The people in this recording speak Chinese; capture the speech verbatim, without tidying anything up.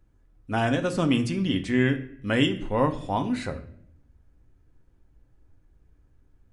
奶奶的算命经历之媒婆黄婶儿。